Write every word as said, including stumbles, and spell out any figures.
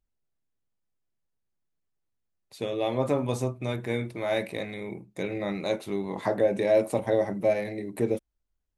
ان شاء الله. عامة انبسطت ان انا اتكلمت معاك يعني، واتكلمنا عن الاكل وحاجة دي اكتر حاجة بحبها يعني وكده.